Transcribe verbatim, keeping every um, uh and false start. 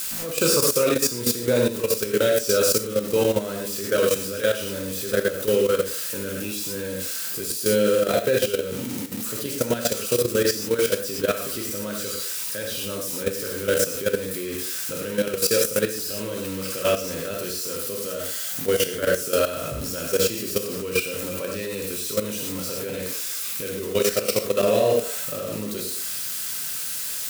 Вообще с австралийцами всегда не просто играть, особенно дома, они всегда очень заряжены, они всегда готовы, энергичные. То есть, опять же, в каких-то матчах что-то зависит больше от тебя, в каких-то матчах, конечно же, надо смотреть, как играет соперник. И, например, все австралийцы все равно немножко разные, да, то есть кто-то больше играет за, не знаю, в защите, кто-то больше в нападении. То есть сегодняшний мой соперник, я говорю, очень хорошо подавал, ну, то есть